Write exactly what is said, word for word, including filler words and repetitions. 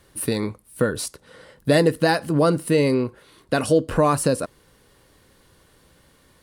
thing first. Then if that one thing, that whole process